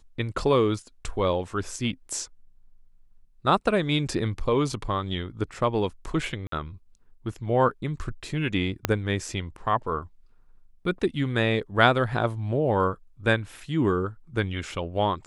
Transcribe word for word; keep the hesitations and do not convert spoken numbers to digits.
enclosed twelve receipts. Not that I mean to impose upon you the trouble of pushing them with more importunity than may seem proper, but that you may rather have more than fewer than you shall want.